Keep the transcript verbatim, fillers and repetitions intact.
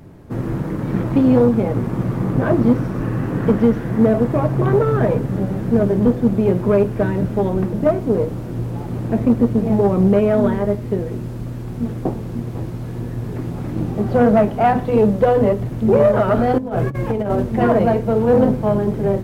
feel him. I just, it just never crossed my mind, you know, that this would be a great guy to fall into bed with. I think this is more male attitude. It's sort of like after you've done it, yeah. And then what? You know, it's kind of like when women fall into that